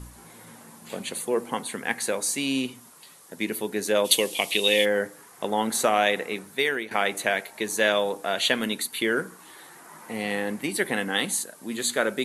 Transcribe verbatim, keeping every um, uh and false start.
A bunch of floor pumps from X L C, a beautiful Gazelle Tour Populaire, alongside a very high-tech Gazelle uh, Chamonix Pure. And these are kind of nice. We just got a big